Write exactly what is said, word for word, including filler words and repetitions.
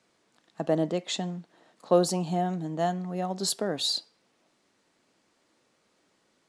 a benediction, closing hymn, and then we all disperse.